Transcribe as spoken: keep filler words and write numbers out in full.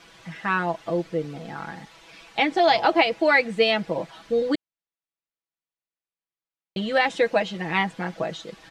how open they are. And so, like, okay, for example, when we you asked your question, I asked my question.